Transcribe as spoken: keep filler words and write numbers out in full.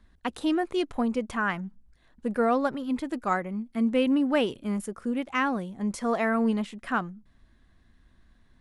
I came at the appointed time. The girl let me into the garden and bade me wait in a secluded alley until Arowhena should come.